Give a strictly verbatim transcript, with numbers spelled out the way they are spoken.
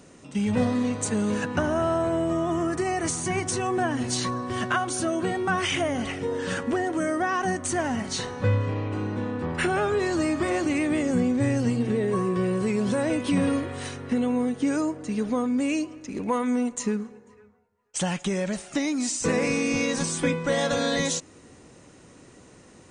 Do you want me to? Oh, did I say too much? I'm so in my head when we're out of touch. I really, really, really, really, really, really like you, and I want you. Do you want me? Do you want me to? It's like everything you say is a sweet revelation.